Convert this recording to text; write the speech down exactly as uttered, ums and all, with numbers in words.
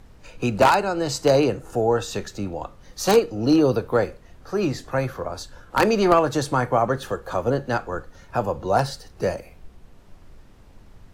He died on this day in four sixty-one. Saint Leo the Great, please pray for us. I'm meteorologist Mike Roberts for Covenant Network. Have a blessed day.